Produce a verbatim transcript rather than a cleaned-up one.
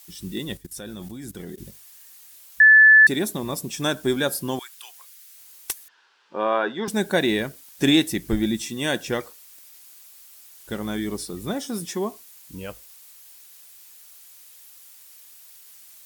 сегодняшний день официально выздоровели. Интересно, у нас начинают появляться новые топы. Южная Корея, третий по величине очаг коронавируса. Знаешь, из-за чего? Нет.